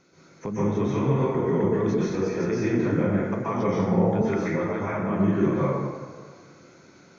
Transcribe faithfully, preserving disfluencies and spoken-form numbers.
Von besonderer Bedeutung ist das jahrzehntelange Engagement des Landesheim Angerer.